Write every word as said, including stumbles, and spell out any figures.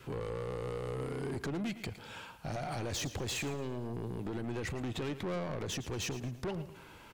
euh, économique, à, à la suppression de l'aménagement du territoire, à la suppression du plan.